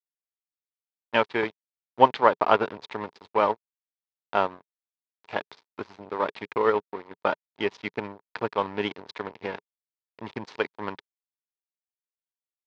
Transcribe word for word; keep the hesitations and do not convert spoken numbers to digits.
Now, if you want to write for other instruments as well, um, perhaps this isn't the right tutorial for you, but yes, you can click on MIDI instrument here, and you can select from